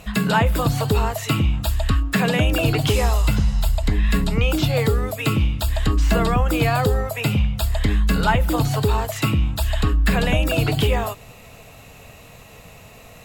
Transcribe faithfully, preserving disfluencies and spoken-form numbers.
Life of Sapati, Kaleni the Kill, Nietzsche Ruby, Saronia Ruby. Life of Sapati, Kaleni the Kill.